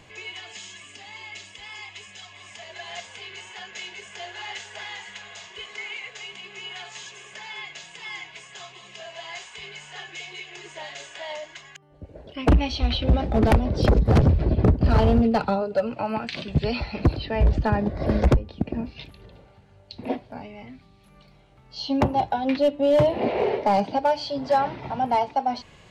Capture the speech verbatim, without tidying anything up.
Biraz sevsen, İstanbul seversin, sen beni seversen. Dinle beni biraz sevsen, İstanbul döversin, sen beni üzersen. Arkadaşlar şimdi ben odama çıktım. Kahvemi de aldım ama sizi şöyle bir sabitleyeyim bir dakika. Böyle. Şimdi önce bir derse başlayacağım ama derse baş